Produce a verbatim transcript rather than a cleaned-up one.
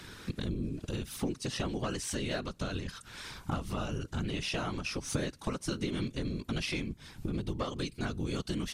הם פונקציה שאמורה לסייע בתהליך, אבל הנאשם, השופט, כל הצדדים הם, הם אנשים, ומדובר בהתנהגויות אנושיות.